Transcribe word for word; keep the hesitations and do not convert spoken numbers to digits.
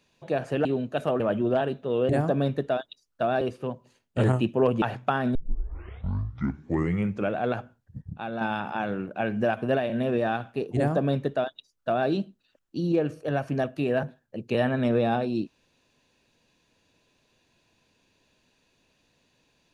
que hacerlo y un cazador le va a ayudar y todo. Ya. Justamente estaba, estaba eso, el Ajá. tipo los lleva a España, que pueden entrar a la, a la, al, al draft de la N B A, que Ya. justamente estaba, estaba ahí, y él, en la final queda, él queda en la N B A y